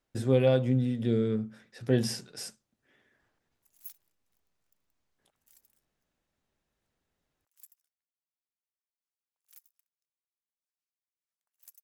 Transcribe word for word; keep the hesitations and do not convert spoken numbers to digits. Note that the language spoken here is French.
Voilà, d'une île de qui s'appelle S S